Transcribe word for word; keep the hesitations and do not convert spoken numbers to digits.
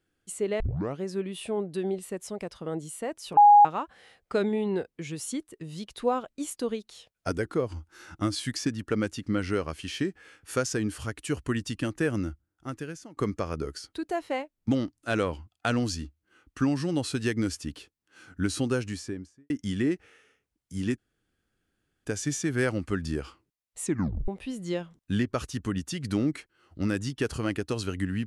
qui célèbre la résolution deux mille sept cent quatre-vingt-dix-sept sur le Sahara comme une, je cite, victoire historique. Ah d'accord, un succès diplomatique majeur affiché face à une fracture politique interne. Intéressant comme paradoxe. Tout à fait. Bon, alors, allons-y. Plongeons dans ce diagnostic. Le sondage du C M C, il est... il est assez sévère, on peut le dire. C'est lourd. On puisse dire. Les partis politiques, donc, on a dit quatre-vingt-quatorze virgule huit